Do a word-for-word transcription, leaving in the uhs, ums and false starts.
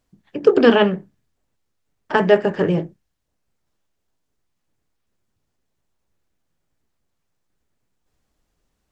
Itu beneran ada kakak lihat.